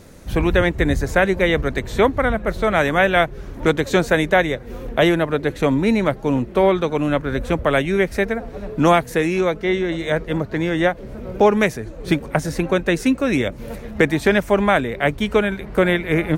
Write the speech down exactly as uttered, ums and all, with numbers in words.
absolutamente necesario que haya protección para las personas, además de la protección sanitaria, hay una protección mínima con un toldo, con una protección para la lluvia, etcétera. No ha accedido a aquello y hemos tenido ya por meses, hace cincuenta y cinco días, peticiones formales, aquí con el, con el,